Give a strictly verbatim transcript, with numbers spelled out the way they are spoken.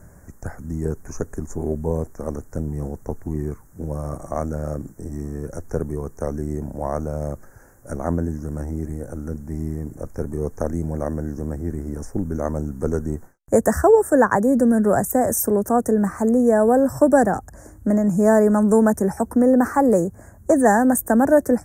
التحديات تشكل صعوبات على التنمية والتطوير وعلى التربية والتعليم وعلى العمل الجماهيري الذي التربية والتعليم والعمل الجماهيري هي صلب العمل البلدي. يتخوف العديد من رؤساء السلطات المحلية والخبراء من انهيار منظومة الحكم المحلي إذا ما استمرت